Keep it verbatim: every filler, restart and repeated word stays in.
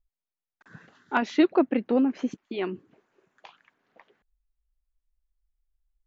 Ошибка притонов систем